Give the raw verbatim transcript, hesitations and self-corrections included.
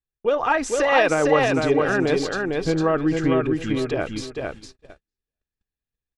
Well, I said, well, I, said I wasn't I in wasn't earnest. In earnest. Penrod retreated, Penrod retreated a few steps. steps.